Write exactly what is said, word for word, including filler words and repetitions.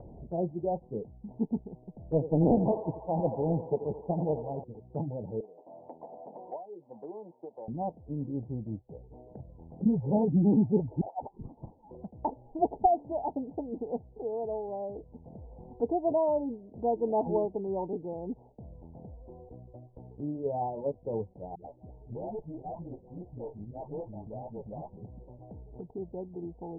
Surprised you guessed it. Well, for me, that's the kind of balloon stripper, somewhat like it, somewhat hate it. Why is the balloon stripper not indeed to be said? He's like music. Because the engineer threw it away. Because it already does enough work in the older games. Yeah, let's go with that. Well, if you have this, you can have it, and grab it, and grab it. It's too big to be fully